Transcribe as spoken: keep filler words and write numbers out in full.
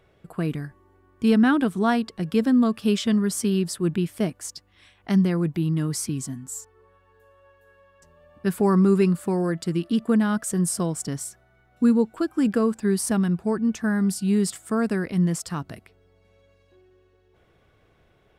equator. The amount of light a given location receives would be fixed, and there would be no seasons. Before moving forward to the equinox and solstice, we will quickly go through some important terms used further in this topic.